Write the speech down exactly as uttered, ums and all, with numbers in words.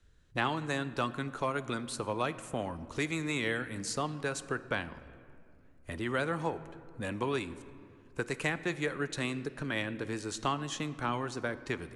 Now and then Duncan caught a glimpse of a light form cleaving the air in some desperate bound, and he rather hoped than believed that the captive yet retained the command of his astonishing powers of activity.